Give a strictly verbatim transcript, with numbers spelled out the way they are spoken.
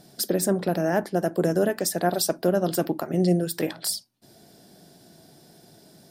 expressa amb claredat la depuradora que serà receptora dels abocaments industrials.